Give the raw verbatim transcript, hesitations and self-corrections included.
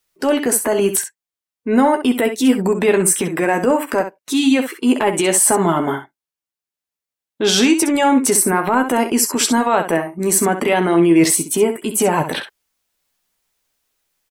только столиц, но и таких губернских городов, как Киев и Одесса-мама. Жить в нем тесновато и скучновато, несмотря на университет и театр.